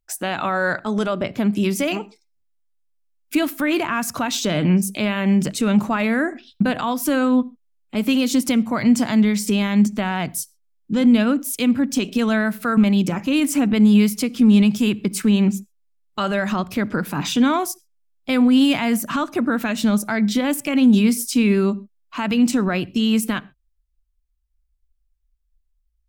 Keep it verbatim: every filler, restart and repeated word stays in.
that are a little bit confusing, feel free to ask questions and to inquire. But also, I think it's just important to understand that the notes in particular for many decades have been used to communicate between other healthcare professionals. And we as healthcare professionals are just getting used to having to write these, not